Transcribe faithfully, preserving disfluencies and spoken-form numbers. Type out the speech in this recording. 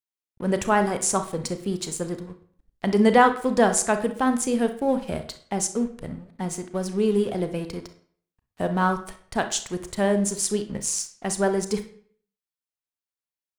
when the twilight softened her features a little, and in the doubtful dusk I could fancy her forehead as open as it was really elevated, her mouth touched with turns of sweetness as well as dif-